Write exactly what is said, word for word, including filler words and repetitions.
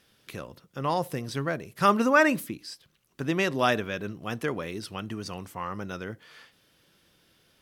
killed, and all things are ready. Come to the wedding feast. But they made light of it and went their ways, one to his own farm, another